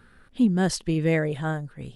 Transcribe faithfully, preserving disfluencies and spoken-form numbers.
He must be very hungry.